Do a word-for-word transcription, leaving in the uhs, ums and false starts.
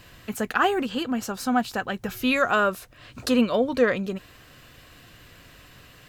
It's like, I already hate myself so much that, like, the fear of getting older and getting